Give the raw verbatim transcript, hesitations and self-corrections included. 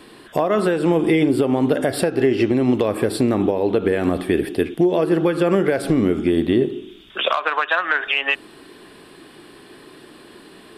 Araz Əzimov eyni zamanda Əsəd rejiminin müdafiəsi ilə bağlı da bəyanat veribdir. Bu, Azərbaycanın rəsmi mövqeyidir. Azərbaycanın mövqeyini